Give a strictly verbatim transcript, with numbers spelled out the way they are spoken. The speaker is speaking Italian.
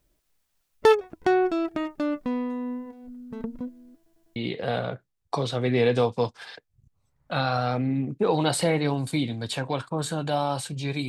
Di, eh, cosa vedere dopo. Ehm, ho una serie o un film, c'è qualcosa da suggerire?